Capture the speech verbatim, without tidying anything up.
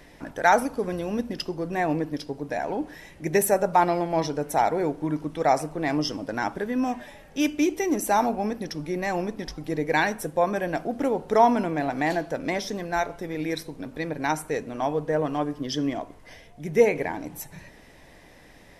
Razlikovanje umetničkog od neumetničkog u delu, gde sada banalno može da caruje, ukoliko tu razliku ne možemo da napravimo, i pitanje samog umetničkog i neumetničkog, jer je granica pomerena upravo promenom elemenata, mešanjem narativa i lirskog, na primjer, nastaje jedno novo delo, novi književni oblik. Gde je granica?